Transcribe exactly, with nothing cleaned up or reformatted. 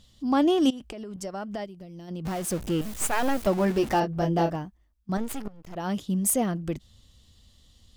ಮನೇಲಿ ಕೆಲ್ವು ಜವಾಬ್ದಾರಿಗಳ್ನ ನಿಭಾಯ್ಸೋಕೆ ಸಾಲ ತಗೊಳ್ಬೇಕಾಗ್ ಬಂದಾಗ ಮನ್ಸಿಗೊಂಥರ ಹಿಂಸೆ ಆಗ್ಬಿಡ್ತು.